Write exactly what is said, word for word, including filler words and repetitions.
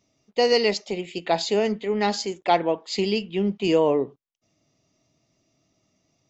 de l'esterificació entre un àcid carboxílic i un tiol.